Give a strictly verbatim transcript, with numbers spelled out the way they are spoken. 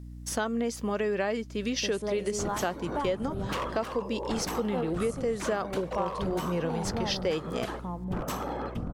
osamnaest moraju raditi više od trideset sati tjedno kako bi ispunili uvjete za uplatu mirovinske štednje.